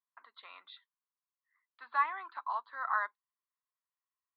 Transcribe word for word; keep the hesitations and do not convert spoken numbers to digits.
to change, desiring to alter our